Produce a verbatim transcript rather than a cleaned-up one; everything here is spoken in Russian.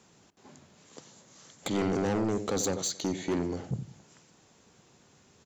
криминальные казахские фильмы